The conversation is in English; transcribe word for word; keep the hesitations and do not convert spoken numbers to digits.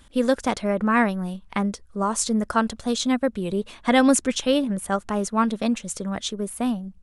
He looked at her admiringly, and, lost in the contemplation of her beauty, had almost betrayed himself by his want of interest in what she was saying.